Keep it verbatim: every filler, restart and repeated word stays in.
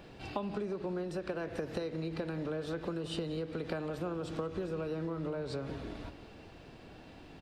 Ompli documents de caràcter tècnic en anglès reconeixent i aplicant les normes pròpies de la llengua anglesa.